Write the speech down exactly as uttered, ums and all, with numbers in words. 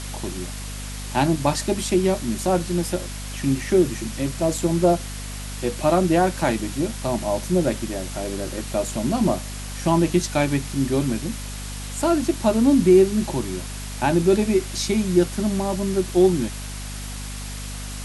koruyor. Yani başka bir şey yapmıyor. Sadece mesela şimdi şöyle düşün. Enflasyonda e, paran değer kaybediyor. Tamam, altında belki değer kaybeder enflasyonda ama şu andaki hiç kaybettiğini görmedim. Sadece paranın değerini koruyor. Yani böyle bir şey yatırım mabında olmuyor.